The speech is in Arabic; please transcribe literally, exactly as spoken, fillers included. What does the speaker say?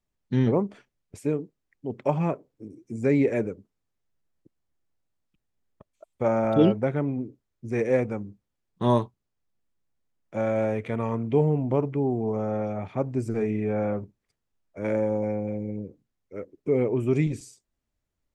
امم. تمام. بس هي نطقها زي ادم، تقول. فده كان زي ادم. اه. آه كان عندهم برضو آه حد زي آه آه آه، اوزوريس.